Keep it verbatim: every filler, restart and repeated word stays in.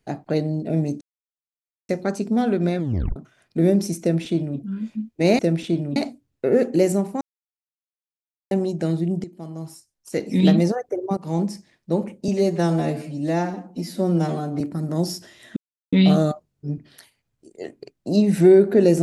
après un métier. C'est pratiquement le même, le même système chez nous. Mais, système chez nous. Mais eux, les enfants sont mis dans une dépendance. C'est- La Oui. maison est tellement grande, donc il est dans la villa, ils sont dans la dépendance. Oui. Euh, il veut que les